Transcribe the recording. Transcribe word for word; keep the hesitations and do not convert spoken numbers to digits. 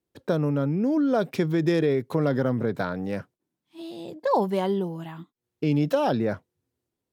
non ha nulla a che vedere con la Gran Bretagna. E dove allora? In Italia.